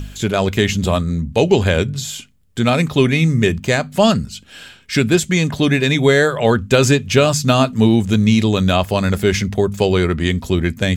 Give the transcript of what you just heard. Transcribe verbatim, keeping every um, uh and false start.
Listed allocations on Bogleheads do not include any mid-cap funds. Should this be included anywhere, or does it just not move the needle enough on an efficient portfolio to be included? Thank you.